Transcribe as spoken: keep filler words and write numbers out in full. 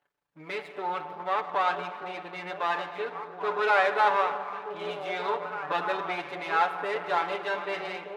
मैं स्टोर थमां पानी खरीदने दे बारे च घबराए दा हा की जे ओह् बदल बेचने आस्तै जाने जांदे हे।